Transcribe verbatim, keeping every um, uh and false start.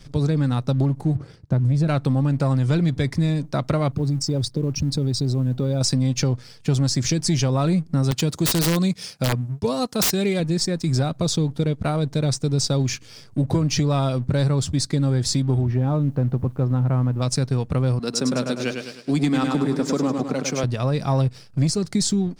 pozrieme na tabuľku, tak vyzerá to momentálne veľmi pekne. Tá prvá pozícia v storočnicovej sezóne, to je asi niečo, čo sme si všetci želali na začiatku sezóny. Bola tá séria desiatich zápasov, ktoré práve teraz teda sa už ukončila prehrou z Spišskej Novej Vsi. Bohužiaľ, tento podcast nahrávame dvadsiateho prvého decembra, takže uvidíme, ako bude tá forma pokračovať ďalej, ale výsledky sú